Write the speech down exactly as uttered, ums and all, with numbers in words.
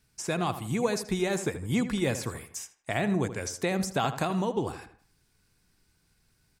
Send off U S P S and U P S rates. And with the Stamps dot com mobile app.